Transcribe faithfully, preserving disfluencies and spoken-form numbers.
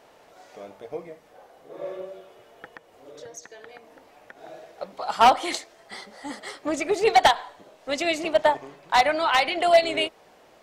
तो अंत में हो गया। ट्रस्ट कर ले। अब हाउ कैन मुझे कुछ नहीं पता, मुझे कुछ नहीं पता। I don't know, I didn't do anything.